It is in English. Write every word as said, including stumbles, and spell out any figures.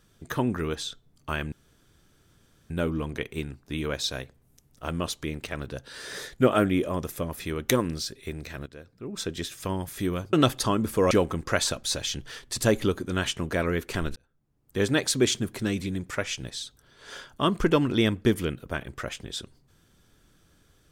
Incongruous, I am no longer in the U S A. I must be in Canada. Not only are there far fewer guns in Canada, there are also just far fewer. Enough time before our jog and press-up session to take a look at the National Gallery of Canada. There's an exhibition of Canadian Impressionists. I'm predominantly ambivalent about Impressionism.